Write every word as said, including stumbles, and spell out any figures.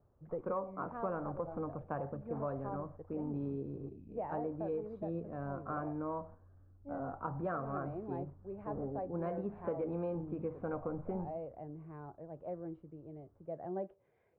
Però a scuola non possono portare quel che vogliono, quindi alle dieci eh, hanno, eh, abbiamo anzi una lista di alimenti che sono consentiti.